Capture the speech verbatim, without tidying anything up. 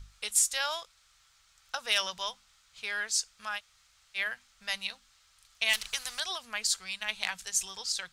it's still available. Here's my Air menu, and in the middle of my screen I have this little circle